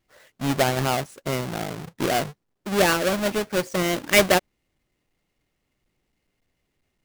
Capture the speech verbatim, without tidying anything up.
you buying a house, and um, yeah. Yeah, one hundred percent. I definitely